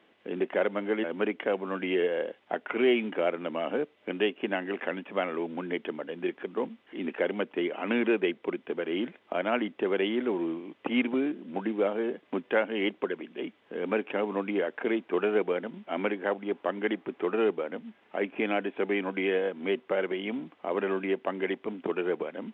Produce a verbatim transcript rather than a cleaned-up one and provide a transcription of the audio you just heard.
இந்த கர்மங்களில் அமெரிக்காவினுடைய அக்கறையின் காரணமாக இன்றைக்கு நாங்கள் கணிசமான அளவு முன்னேற்றம் அடைந்திருக்கின்றோம் இந்த கர்மத்தை அணுகிறதை பொறுத்தவரையில். ஆனால் இத்தவரையில் ஒரு தீர்வு முடிவாக முற்றாக ஏற்படவில்லை. அமெரிக்காவினுடைய அக்கறை தொடர வேணும், அமெரிக்காவுடைய பங்களிப்பு தொடர வேணும், ஐக்கிய நாடு சபையினுடைய மேற்பார்வையும் அவர்களுடைய பங்களிப்பும் தொடர வேணும்.